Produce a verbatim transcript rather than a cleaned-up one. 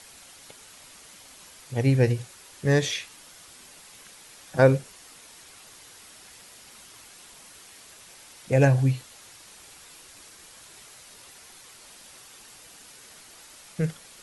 غريبة دي. ماشي. حلو. يا لهوي.